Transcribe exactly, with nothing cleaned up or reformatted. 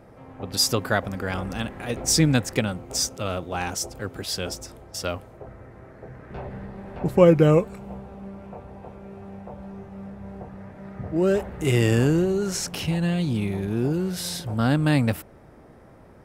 With the still crap in the ground. And I assume that's gonna uh, last or persist, so. We'll find out. What is... Can I use my magnifying?